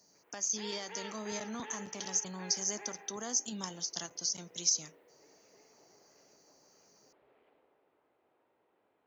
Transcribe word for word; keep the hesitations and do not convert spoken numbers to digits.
Pasividad del gobierno ante las denuncias de torturas y malos tratos en prisión.